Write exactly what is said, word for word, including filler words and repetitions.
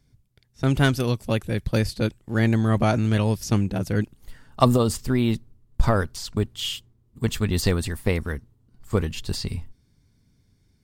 Sometimes it looks like they placed a random robot in the middle of some desert. Of those three parts, which which would you say was your favorite footage to see?